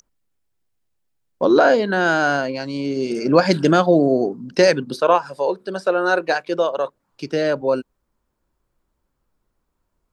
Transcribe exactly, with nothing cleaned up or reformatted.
والله انا يعني الواحد دماغه تعبت بصراحة، فقلت مثلا ارجع كده اقرا كتاب ولا